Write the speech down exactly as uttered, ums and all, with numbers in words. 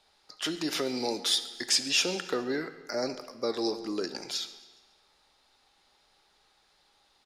Three different modes: Exhibition, Career, and Battle of the Legends.